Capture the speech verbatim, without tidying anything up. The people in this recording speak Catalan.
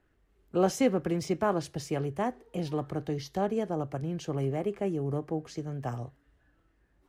La seva principal especialitat és la protohistòria de la península Ibèrica i Europa Occidental.